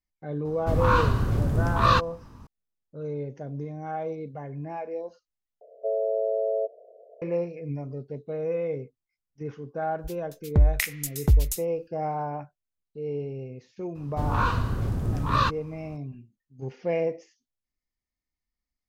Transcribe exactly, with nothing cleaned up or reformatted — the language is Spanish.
hay lugares cerrados, eh, también hay balnearios en donde usted puede disfrutar de actividades como discoteca, eh, zumba, también tienen buffets.